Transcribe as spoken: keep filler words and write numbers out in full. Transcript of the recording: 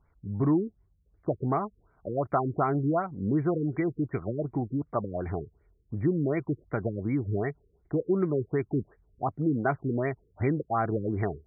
برو، چکما اور تانچانگیا میزورم کے کچھ غیر کوکی قبائل ہیں جن میں کچھ تجاویز ہیں کہ ان میں سے کچھ اپنی نسل میں ہند آریائی ہیں۔